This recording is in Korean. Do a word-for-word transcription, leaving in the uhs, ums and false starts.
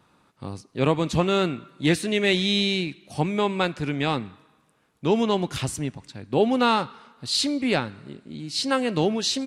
어, 여러분, 저는 예수님의 이 권면만 들으면 너무너무 가슴이 벅차요. 너무나 신비한, 이 신앙에 너무 신비한